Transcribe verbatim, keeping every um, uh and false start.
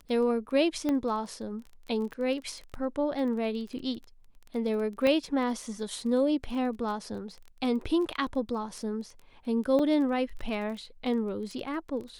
There were grapes in blossom, and grapes purple and ready to eat, and there were great masses of snowy pear blossoms, and pink apple blossoms, and golden ripe pears, and rosy apples.